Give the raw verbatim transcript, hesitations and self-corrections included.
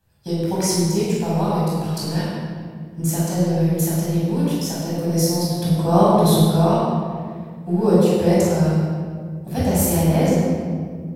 Il y a une proximité que tu peux avoir avec ton partenaire, une certaine, heu, une certaine écoute, une certaine connaissance de ton corps, de son corps, où, heu, tu peux être, heu, en fait, assez à l'aise